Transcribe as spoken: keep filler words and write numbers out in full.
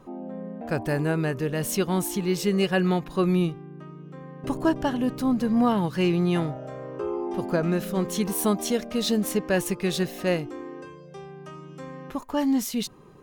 Quand un homme a de l'assurance, il est généralement promu. Pourquoi parle-t-on de moi en réunion? Pourquoi me font-ils sentir que je ne sais pas ce que je fais? Pourquoi ne suis-je